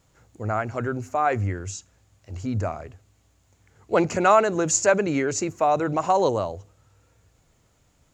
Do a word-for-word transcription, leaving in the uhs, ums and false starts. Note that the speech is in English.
were nine hundred five years, and he died. When Kenan had lived seventy years, he fathered Mahalalel.